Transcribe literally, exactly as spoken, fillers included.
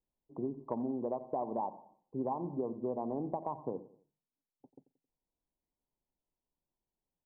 Crist com un groc daurat, tirant lleugerament a cafè.